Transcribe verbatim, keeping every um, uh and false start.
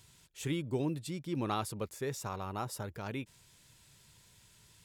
شری گوندجی کی مناسبت سے سالانہ سرکاری